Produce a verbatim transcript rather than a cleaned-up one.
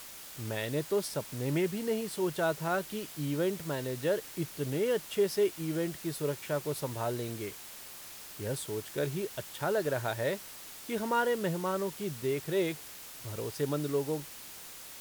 मैंने तो सपने में भी नहीं सोचा था कि इवेंट मैनेजर इतने अच्छे से इवेंट की सुरक्षा को संभाल लेंगे। यह सोचकर ही अच्छा लग रहा है कि हमारे मेहमानों की देखरेख भरोसेमंद लोगों